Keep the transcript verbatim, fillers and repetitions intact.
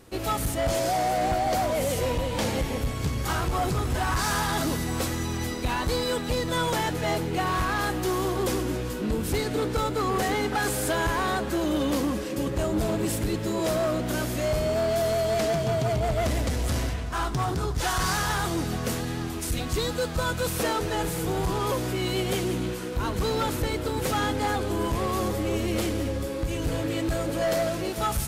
E você, amor no carro, carinho que não é pecado, no vidro todo embaçado, o teu nome escrito outra vez. Amor no carro, sentindo todo o seu perfume, a lua feito um vagalume, iluminando eu e você.